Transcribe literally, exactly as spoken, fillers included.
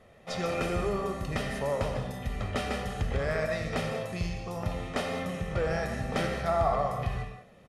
You're looking for burning people, burning the car.